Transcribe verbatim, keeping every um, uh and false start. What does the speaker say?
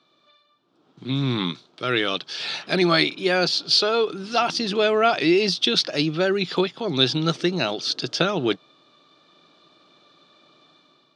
Hmm, very odd. Anyway, yes, so that is where we're at. It is just a very quick one. There's nothing else to tell. We're